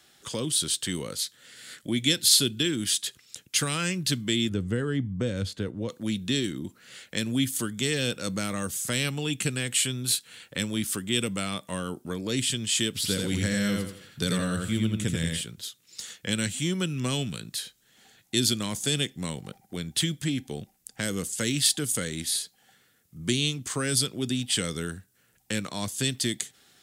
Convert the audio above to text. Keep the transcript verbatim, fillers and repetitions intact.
closest to us. We get seduced trying to be the very best at what we do, and we forget about our family connections, and we forget about our relationships that, that we have that are human connections. And a human moment is an authentic moment when two people have a face-to-face, being present with each other, and authentic